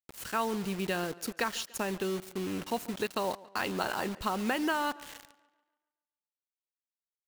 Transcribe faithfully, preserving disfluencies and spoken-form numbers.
Frauen, die wieder zu Gast sein dürfen, hoffentlich auch einmal ein paar Männer.